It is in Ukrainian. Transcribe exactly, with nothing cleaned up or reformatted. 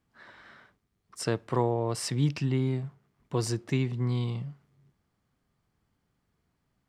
Це про світлі, позитивні